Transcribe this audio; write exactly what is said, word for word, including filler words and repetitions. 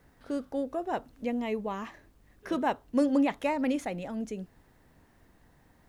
คือกูก็แบบยังไงวะคือแบบมึงมึงอยากแก้มานิสัยนี้เอาจริง